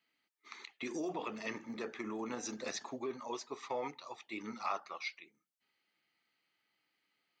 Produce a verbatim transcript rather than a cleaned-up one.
Die oberen Enden der Pylone sind als Kugeln ausgeformt, auf denen Adler stehen.